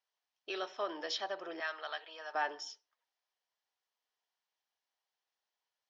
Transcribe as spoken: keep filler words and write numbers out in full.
I la font deixà de brollar amb l'alegria d'abans.